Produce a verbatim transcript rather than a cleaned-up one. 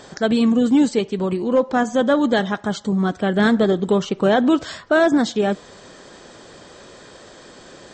مطلب امروز نیوز اعتباری او را پس زده و در حقش تهمت کردند به دادگاه شکایت برد و از نشریات